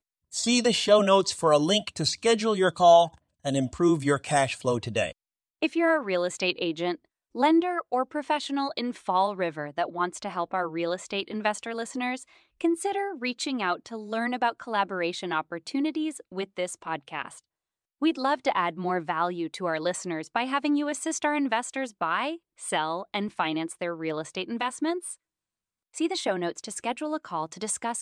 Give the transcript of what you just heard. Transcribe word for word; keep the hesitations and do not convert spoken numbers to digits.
See the show notes for a link to schedule your call and improve your cash flow today. If you're a real estate agent, lender, or professional in Fall River that wants to help our real estate investor listeners, consider reaching out to learn about collaboration opportunities with this podcast. We'd love to add more value to our listeners by having you assist our investors buy, sell, and finance their real estate investments. See the show notes to schedule a call to discuss